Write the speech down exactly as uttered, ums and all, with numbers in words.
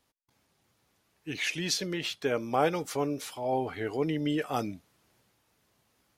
Ich schließe mich der Meinung von Frau Hieronymi an.